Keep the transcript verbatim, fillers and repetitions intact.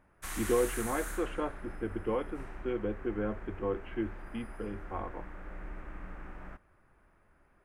Die Deutsche Meisterschaft ist der bedeutendste Wettbewerb für deutsche Speedway-Fahrer.